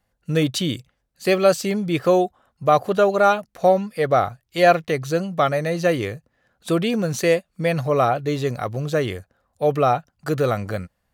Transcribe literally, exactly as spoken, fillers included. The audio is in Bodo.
नैथि, जेब्लासिम बिखौ बाखुदावग्रा फ'म एबा एयार टेंकजों बानायनाय जायो, जदि मोनसे मेनहला दैजों आबुं जायो, अब्ला गोदोलांगोन।